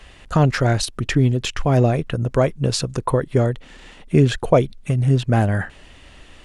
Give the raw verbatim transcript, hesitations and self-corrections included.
contrast between its twilight and the brightness of the courtyard is quite in his manner.